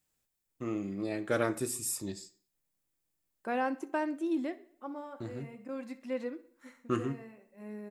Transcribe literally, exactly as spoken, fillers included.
Hmm, yani garantisizsiniz. Garanti ben değilim ama Hı hı. e, gördüklerim Hı ve hı.